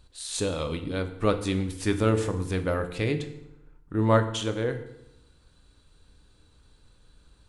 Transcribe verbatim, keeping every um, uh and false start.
So you have brought him thither from the barricade? Remarked Javert.